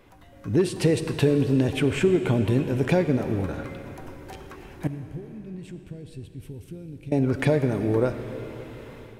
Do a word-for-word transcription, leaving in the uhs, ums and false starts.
This test determines the natural sugar content of the coconut water. An important initial process before filling the cans with coconut water